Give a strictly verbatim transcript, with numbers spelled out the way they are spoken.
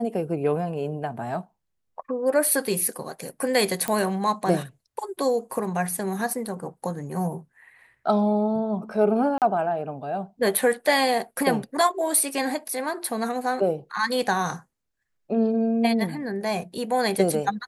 하니까 그 영향이 있나 봐요. 그럴 수도 있을 것 같아요. 근데 이제 저희 엄마 아빠는 한 네. 번도 그런 말씀을 하신 적이 없거든요. 어, 결혼하나 봐라, 이런 거요? 네, 절대 그냥 네. 물어보시긴 했지만 저는 항상 네. 아니다. 는 음, 했는데 이번에 이제 제 네네.